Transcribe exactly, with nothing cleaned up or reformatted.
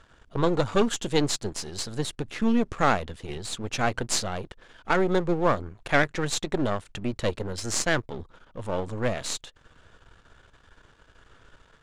Among a host of instances of this peculiar pride of his which I could cite, I remember one, characteristic enough to be taken as the sample of all the rest.